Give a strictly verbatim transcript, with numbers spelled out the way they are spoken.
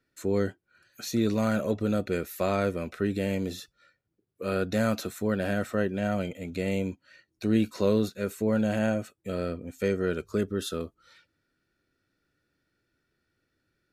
four. I see the line open up at five on pregame. Is uh, down to four and a half right now, and, and game three closed at four and a half uh, in favor of the Clippers. So